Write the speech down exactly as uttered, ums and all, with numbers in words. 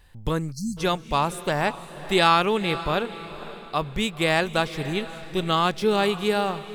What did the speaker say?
Bungee jump आस्तै त्यार होने पर अबीगैल दा शरीर तनाऽ च आई गेआ।